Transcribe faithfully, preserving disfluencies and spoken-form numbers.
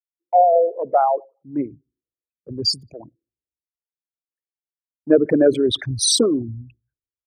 all about me. And this is the point. Nebuchadnezzar is consumed